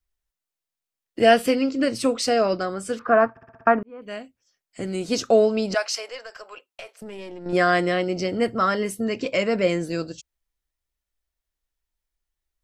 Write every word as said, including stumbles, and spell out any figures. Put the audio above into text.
Ya seninki de çok şey oldu ama sırf karakter diye de hani hiç olmayacak şeyleri de kabul etmeyelim yani. Hani Cennet Mahallesi'ndeki eve benziyordu.